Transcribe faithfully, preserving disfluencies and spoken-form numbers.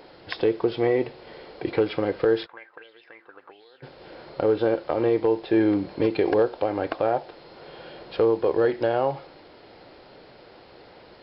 mistake was made, because when I first connected everything to the board, I was uh, unable to make it work by my clap. So, but right now,